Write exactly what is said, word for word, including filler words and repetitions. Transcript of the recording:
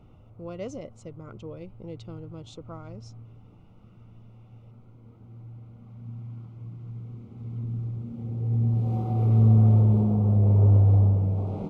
"What is it?" said Mountjoy, in a tone of much surprise.